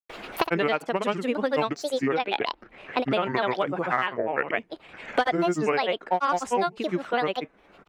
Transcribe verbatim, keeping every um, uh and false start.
But this is like also give you like